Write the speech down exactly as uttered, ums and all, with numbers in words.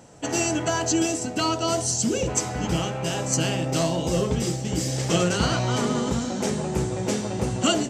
Everything about you is so doggone sweet. You got that sand all over your feet. But uh-uh, honey,